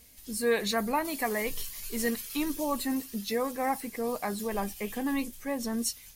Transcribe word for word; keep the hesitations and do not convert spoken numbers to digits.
The Jablanica Lake is an important geographical as well as economic presence